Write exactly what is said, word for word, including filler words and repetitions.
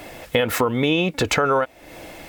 And for me to turn around